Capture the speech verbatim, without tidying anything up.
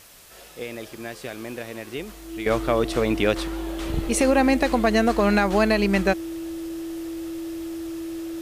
En el gimnasio Almendras Energy, Rioja ocho veintiocho. Y seguramente acompañando con una buena alimentación.